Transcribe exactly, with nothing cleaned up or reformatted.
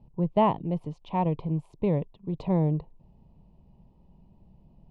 With that, Missus Chatterton's spirit returned.